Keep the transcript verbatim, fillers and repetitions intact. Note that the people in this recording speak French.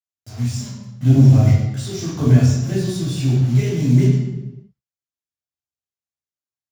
Du site, de l'ouvrage, social commerce, réseaux sociaux, gaming,